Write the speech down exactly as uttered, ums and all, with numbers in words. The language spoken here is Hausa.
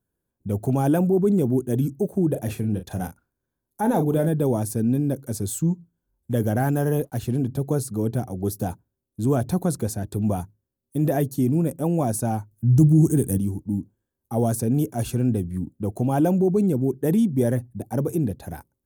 da kuma lambobin yabo ɗari uku da ashirin da tara. Ana gudanar da wasannin naƙasassu daga ranar ashirin da takwas ga watan Agusta zuwa takwas ga Satumba, inda ake nuna 'yan wasa dubu huɗu da ɗari huɗu a wasanni ashirin da biyu da kuma lambobin yabo ɗari biyar da arba'in da tara.